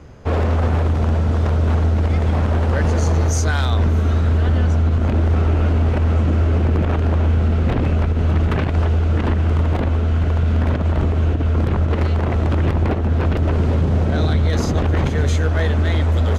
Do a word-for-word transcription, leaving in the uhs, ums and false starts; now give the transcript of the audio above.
Richardson South. Well, I guess Slow Creek Show sure made a name for those